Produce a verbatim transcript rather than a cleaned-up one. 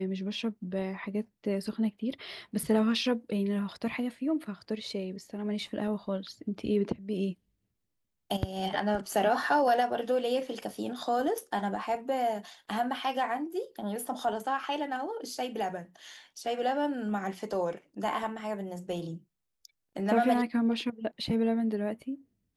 مش بشرب حاجات سخنة كتير. بس لو هشرب، يعني لو هختار حاجة فيهم فهختار الشاي، بس انا ماليش في القهوة خالص. انت ايه بتحبي ايه؟ آه، انا بصراحه ولا برضو ليا في الكافيين خالص. انا بحب اهم حاجه عندي، يعني لسه مخلصاها حالا اهو، الشاي بلبن. الشاي بلبن مع الفطار ده اهم حاجه بالنسبه لي. انما تعرفي ان مالي. انا كمان بشرب لا شاي بلبن دلوقتي.